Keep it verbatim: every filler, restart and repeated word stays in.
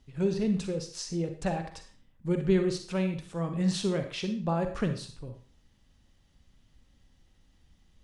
whose interests he attacked would be restrained from insurrection by principle.